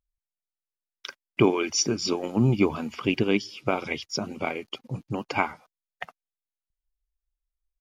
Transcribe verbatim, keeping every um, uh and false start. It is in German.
Dohls Sohn Johann Friedrich war Rechtsanwalt und Notar.